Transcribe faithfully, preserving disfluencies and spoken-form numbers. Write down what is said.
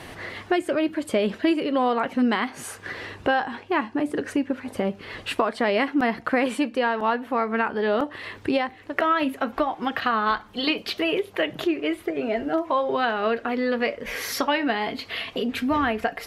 It makes it really pretty. Please ignore like the mess, but yeah, it makes it look super pretty. Just thought I'd show you my creative D I Y before I run out the door. But yeah, guys, I've got my car. Literally, it's the cutest thing in the whole world. I love it so much. It drives like